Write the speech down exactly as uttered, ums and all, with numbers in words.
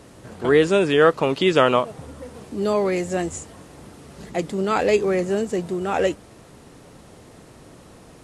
Raisins in your conkeys or not? No raisins. I do not like raisins. I do not like